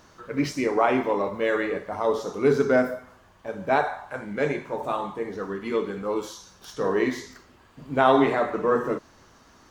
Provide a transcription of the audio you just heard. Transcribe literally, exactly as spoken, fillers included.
at least the arrival of Mary at the house of Elizabeth, and that and many profound things are revealed in those stories. Now we have the birth of